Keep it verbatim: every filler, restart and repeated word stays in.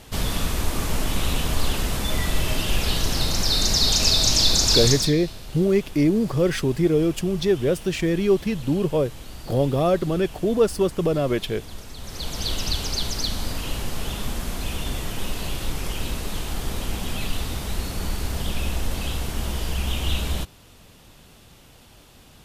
કહે છે, હું એક એવું ઘર શોધી રહ્યો છું જે વ્યસ્ત શેરીઓથી દૂર હોય. ઘોંઘાટ મને ખૂબ અસ્વસ્થ બનાવે છે.